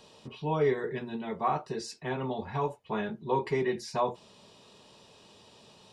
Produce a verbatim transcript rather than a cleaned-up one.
Employer in the Novartis animal health plant located south